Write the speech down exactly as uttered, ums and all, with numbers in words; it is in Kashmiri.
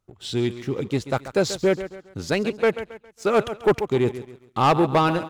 سۭتۍ چھُ أکِس تختس پٮ۪ٹھ زنگہِ پٮ۪ٹھ ژٔٹ کوٚٹ کٔرِتھ آبہٕ بانہٕ